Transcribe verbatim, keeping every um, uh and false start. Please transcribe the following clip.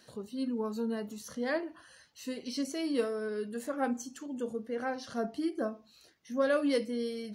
ville ou en zone industrielle. J'essaye euh, de faire un petit tour de repérage rapide. Je vois là où il y a des,